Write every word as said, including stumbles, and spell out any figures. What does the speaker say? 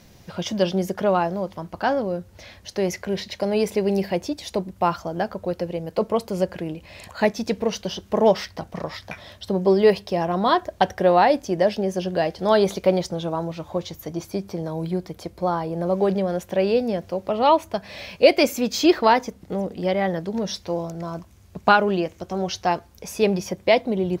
Хочу, даже не закрываю, ну вот вам показываю, что есть крышечка. Но если вы не хотите, чтобы пахло, да, какое-то время, то просто закрыли. Хотите просто, просто, просто, чтобы был легкий аромат, открываете и даже не зажигаете. Ну а если, конечно же, вам уже хочется действительно уюта, тепла и новогоднего настроения, то, пожалуйста, этой свечи хватит, ну я реально думаю, что на пару лет, потому что семьдесят пять миллилитров